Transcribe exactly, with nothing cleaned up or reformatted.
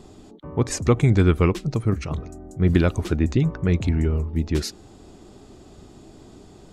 What is blocking the development of your channel? Maybe lack of editing, making your videos